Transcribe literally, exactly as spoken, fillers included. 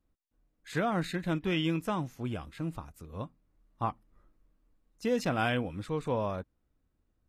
十二时辰对应脏腑养生法则。二，接下来我们说说